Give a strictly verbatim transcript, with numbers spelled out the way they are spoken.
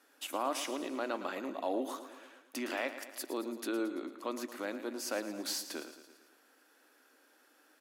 Ich war schon in meiner Meinung auch direkt und äh, konsequent, wenn es sein musste.